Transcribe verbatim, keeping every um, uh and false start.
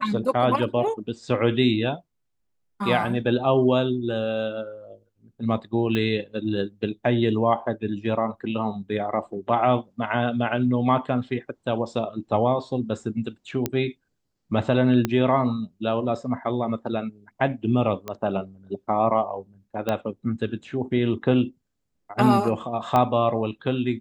نفس عندكم الحاجة برضو برضه؟ بالسعودية. يعني اه. بالأول آه، مثل ما تقولي ال- بالحي الواحد الجيران كلهم بيعرفوا بعض، مع مع إنه ما كان في حتى وسائل تواصل. بس أنت بتشوفي مثلا الجيران لو لا سمح الله مثلا حد مرض مثلا من الحارة أو من كذا، فأنت بتشوفي الكل عنده اه. خ- خبر، والكل